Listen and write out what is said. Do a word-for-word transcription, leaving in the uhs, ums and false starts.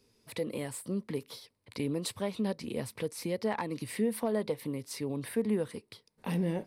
auf den ersten Blick. Dementsprechend hat die Erstplatzierte eine gefühlvolle Definition für Lyrik. Eine